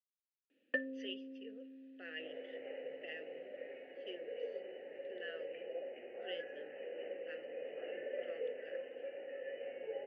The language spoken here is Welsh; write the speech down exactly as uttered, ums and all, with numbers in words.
Teithiwr, baich, fewn, piws, pnawn, rhythm, fawr, gronfa.